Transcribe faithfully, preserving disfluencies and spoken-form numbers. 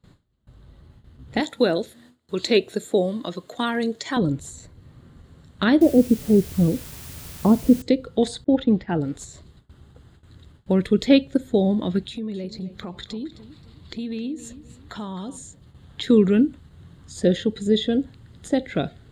That wealth will take the form of acquiring talents, either educational, artistic, or sporting talents, or it will take the form of accumulating property, T Vs, cars, children, social position, et cetera.